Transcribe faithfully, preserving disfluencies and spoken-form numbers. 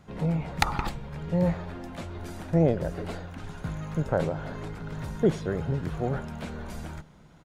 네, 네. I think I got this. I think probably about at least three, maybe four.